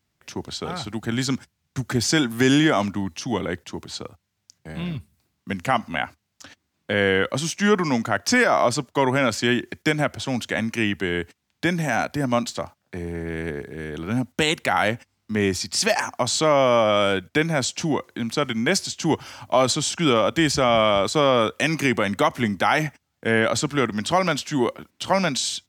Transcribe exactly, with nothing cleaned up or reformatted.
turbaseret. Ah. Så du kan ligesom, du kan selv vælge, om du er tur- eller ikke turbaseret. Mm. Øh, men kampen er. Øh, og så styrer du nogle karakterer, og så går du hen og siger, at den her person skal angribe den her, det her monster, øh, eller den her bad guy, med sit sværd, og så den her tur, så er det den næstes tur, og så skyder, og det er så, så angriber en goblin dig, øh, og så bliver det min troldmandstur, troldmands